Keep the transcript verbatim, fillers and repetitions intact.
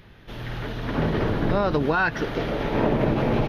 Oh, the wax.